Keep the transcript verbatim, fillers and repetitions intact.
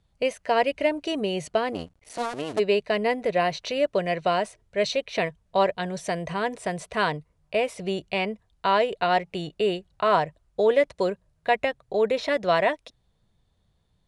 इस कार्यक्रम की मेजबानी स्वामी विवेकानंद राष्ट्रीय पुनर्वास, प्रशिक्षण और अनुसंधान संस्थान S V N I R T A R, Olatpur, Cuttack, Odisha द्वारा